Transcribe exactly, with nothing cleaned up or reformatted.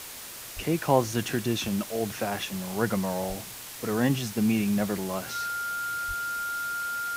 Kay calls the tradition old-fashioned rigmarole, but arranges the meeting nevertheless.